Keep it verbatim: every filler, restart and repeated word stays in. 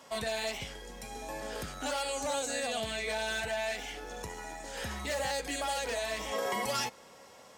day. Love runs it, oh my god, ay. Yeah, that be my day. What?